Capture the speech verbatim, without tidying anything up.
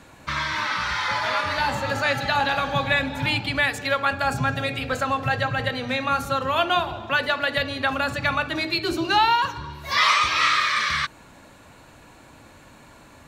Alhamdulillah selesai sudah dalam program Tricky Maths Kira Pantas Matematik bersama pelajar-pelajar ni. Memang seronok pelajar-pelajar ni dan merasakan matematik itu sungguh